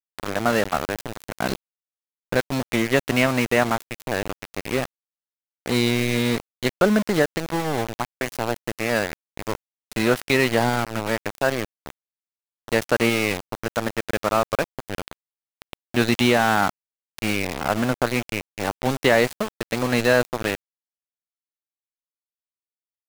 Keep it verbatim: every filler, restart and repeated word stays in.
problema de madurez emocional. Era como que yo ya tenía una idea más fija de lo que quería. Y, y actualmente ya tengo más pensada esta idea de, digo, si Dios quiere ya me voy a casar y ya estaré completamente preparado para esto, pero yo diría que al menos alguien que, que apunte a eso, que tenga una idea sobre